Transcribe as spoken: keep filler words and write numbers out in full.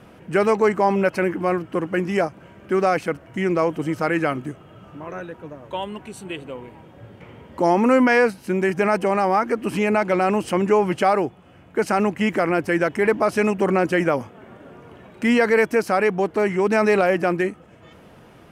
ਜਦੋਂ ਕੋਈ ਕੌਮ ਨੱਚਣ ਵੱਲ ਤੁਰ ਪੈਂਦੀ ਆ ਤੇ ਉਹਦਾ ਅਸਰ ਕੀ ਹੁੰਦਾ ਉਹ ਤੁਸੀਂ ਸਾਰੇ ਜਾਣਦੇ ਹੋ। ਮਾੜਾ ਨਿਕਲਦਾ। ਕੌਮ ਨੂੰ ਕੀ ਸੰਦੇਸ਼ ਦਿਓਗੇ? ਕੌਮ ਨੂੰ ਮੈਂ ਇਹ ਸੰਦੇਸ਼ ਦੇਣਾ ਚਾਹੁੰਦਾ ਵਾਂ ਕਿ ਤੁਸੀਂ ਇਹਨਾਂ ਗੱਲਾਂ ਨੂੰ ਸਮਝੋ, ਵਿਚਾਰੋ ਕਿ ਸਾਨੂੰ ਕੀ ਕਰਨਾ ਚਾਹੀਦਾ, ਕਿਹੜੇ ਪਾਸੇ ਨੂੰ ਤੁਰਨਾ ਚਾਹੀਦਾ ਵਾ। ਕੀ ਅਗਰ ਇੱਥੇ ਸਾਰੇ ਬੁੱਤ ਯੋਧਿਆਂ ਦੇ ਲਾਏ ਜਾਂਦੇ